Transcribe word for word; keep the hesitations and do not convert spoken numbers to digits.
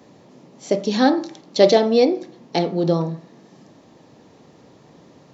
Sekihan Jajangmyeon and Udon